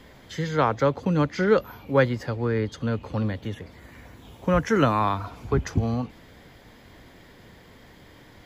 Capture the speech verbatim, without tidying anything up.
其实啊，只要空调制热，外机才会从那个孔里面滴水；空调制冷啊，会从